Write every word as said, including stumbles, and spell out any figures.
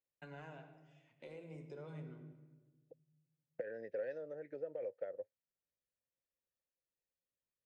nada. El nitrógeno. Pero el nitrógeno no es el que usan para los carros.